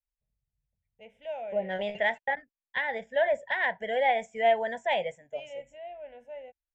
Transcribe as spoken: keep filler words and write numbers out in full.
De Bueno, Flores. mientras tanto... Ah, de Flores. Ah, pero era de Ciudad de Buenos Aires Sí, de entonces. Ciudad de Buenos Aires.